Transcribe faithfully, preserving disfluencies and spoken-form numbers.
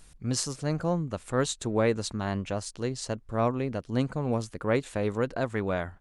Missus Lincoln, the first to weigh this man justly, said proudly that Lincoln was the great favorite everywhere.